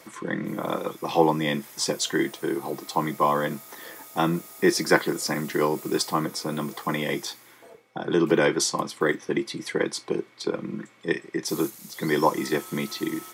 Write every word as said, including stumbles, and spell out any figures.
offering uh, the hole on the end for the set screw to hold the timing bar in. Um, it's exactly the same drill, but this time it's a number twenty-eight, a little bit oversized for eight thirty-two threads, but um, it, it's, sort of, it's going to be a lot easier for me to